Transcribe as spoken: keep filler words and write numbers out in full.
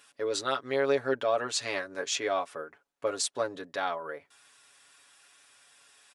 It was not merely her daughter's hand that she offered, but a splendid dowry.